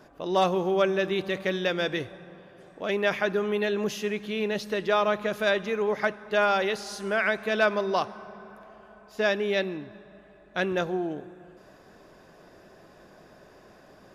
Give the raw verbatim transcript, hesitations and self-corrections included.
فالله هو الذي تكلم به. وإن أحد من المشركين استجارك فأجره حتى يسمع كلام الله. ثانياً أنه